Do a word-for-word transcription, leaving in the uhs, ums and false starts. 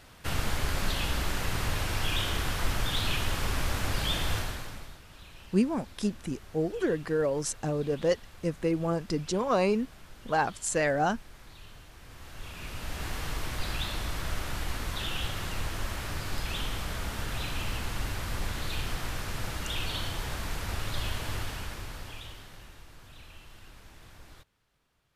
We won't keep the older girls out of it if they want to join, laughed Sarah.